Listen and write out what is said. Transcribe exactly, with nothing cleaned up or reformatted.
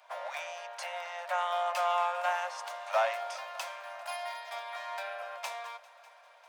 We did on our last flight.